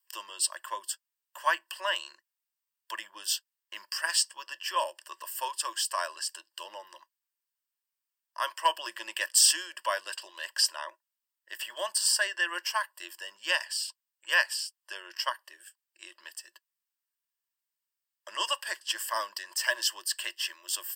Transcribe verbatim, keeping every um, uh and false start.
them as, I quote, quite plain, but he was impressed with the job that the photo stylist had done on them. I'm probably going to get sued by Little Mix now. If you want to say they're attractive, then yes, yes, they're attractive, he admitted. Another picture found in Tenniswood's kitchen was of